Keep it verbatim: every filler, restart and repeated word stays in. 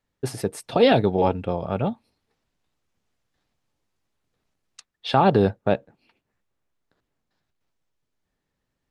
Das ist jetzt teuer geworden, doch, oder? Schade, weil